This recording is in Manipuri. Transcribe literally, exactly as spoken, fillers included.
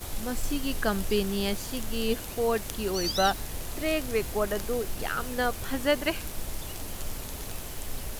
ꯃꯁꯤꯒꯤ ꯀꯝꯄꯦꯅꯤ ꯑꯁꯤꯒꯤ ꯐꯣꯔꯗꯀꯤ ꯑꯣꯏꯕ ꯇ꯭ꯔꯦꯛ ꯔꯦꯀꯣꯔꯗ ꯑꯗꯨ ꯌꯥꯝꯅ ꯐꯖꯗ꯭ꯔꯦ꯫